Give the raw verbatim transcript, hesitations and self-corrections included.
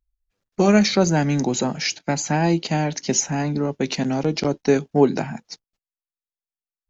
بارش را زمین گذاشت و سعی کرد که سنگ را به کنار جاده هل دهد.